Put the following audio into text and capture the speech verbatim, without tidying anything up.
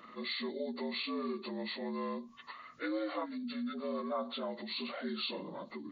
的食物都是怎么说呢？因为它明明那个辣椒都是黑色的嘛，对不